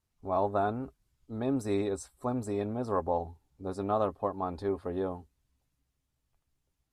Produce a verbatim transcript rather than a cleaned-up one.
Well then, Mimsy is flimsy and miserable. There's another portmanteau for you.